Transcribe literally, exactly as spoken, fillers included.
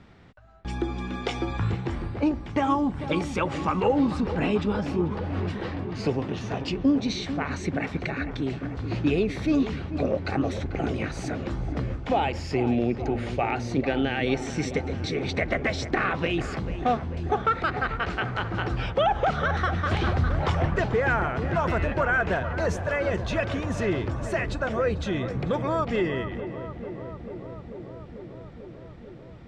Então, esse é o famoso prédio azul. Só vou precisar de um disfarce para ficar aqui. E, enfim, colocar nosso plano em ação. Vai ser muito fácil enganar esses detetives detestáveis. T P A, nova temporada. Estreia dia quinze, sete da noite, no Globo.